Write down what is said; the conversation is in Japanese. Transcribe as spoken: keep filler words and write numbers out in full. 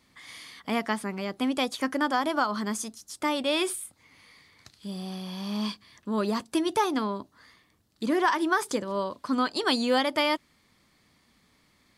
綾川さんがやってみたい企画などあればお話聞きたいです。えー、もうやってみたいのいろいろありますけど、この今言われたや